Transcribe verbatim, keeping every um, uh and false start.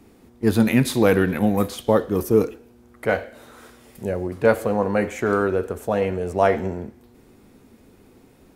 is an insulator and it won't let the spark go through it. Okay. Yeah, we definitely want to make sure that the flame is light and